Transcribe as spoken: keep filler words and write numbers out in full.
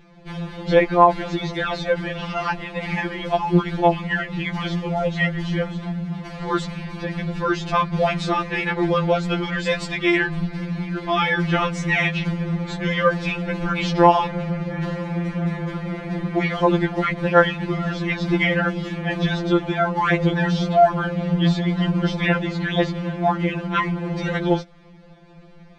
Take off as these guys have been hot and heavy all week long here at the U S Football Championships. Of course, taking the first top points on day number one was the Hooters instigator, Peter Meyer, John Snatch. This New York team been pretty strong. We are looking right there in Hooters instigator, and just to their right, to their starboard, you see Cooper Stand. These guys are in identicals.